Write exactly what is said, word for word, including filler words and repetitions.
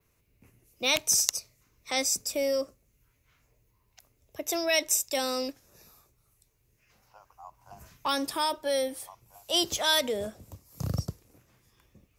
Next has to put some redstone on top of each other.